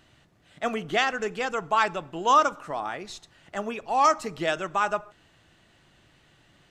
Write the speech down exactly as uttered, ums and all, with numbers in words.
And we gather together by the blood of Christ, and we are together by the